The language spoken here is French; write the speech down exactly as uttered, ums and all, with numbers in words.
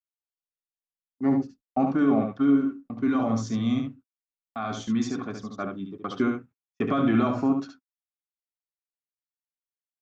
Donc, on peut, on peut, on peut leur enseigner à assumer cette responsabilité parce que c'est pas de leur faute.